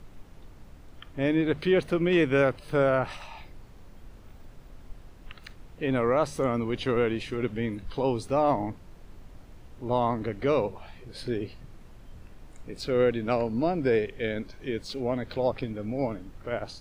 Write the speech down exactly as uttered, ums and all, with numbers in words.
And it appeared to me that uh, in a restaurant which already should have been closed down long ago, you see, it's already now Monday and it's one o'clock in the morning, past